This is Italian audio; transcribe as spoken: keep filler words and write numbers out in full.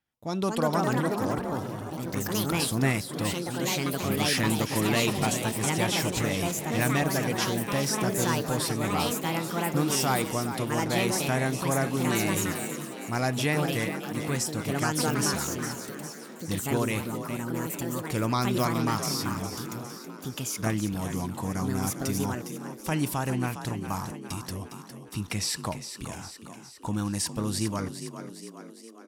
Quando, Quando trovano il mio corpo, il sonetto, uscendo con lei, uscendo con lei basta che schiaccio play. E la merda che c'ho in testa per un po' se ne va. Non sai quanto vorrei stare ancora con i miei, ma la gente di questo che cazzo ne sa? Del cuore che lo mando al massimo. Dagli modo ancora un attimo, fagli fare un altro battito finché scoppia come un esplosivo al